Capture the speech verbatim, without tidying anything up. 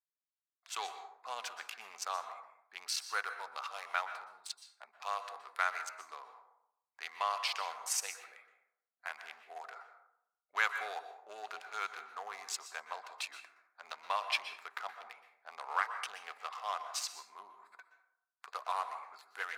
So, part of the king's army, being spread upon the high mountains and part on the valleys below, they marched on safely and in order. Wherefore all that heard the noise of their multitude, and the marching of the company, and the rattling of the harness were moved, for the army was very